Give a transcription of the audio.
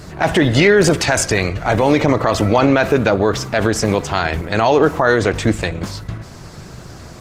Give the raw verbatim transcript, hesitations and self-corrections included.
After years of testing, I've only come across one method that works every single time, and all it requires are two things: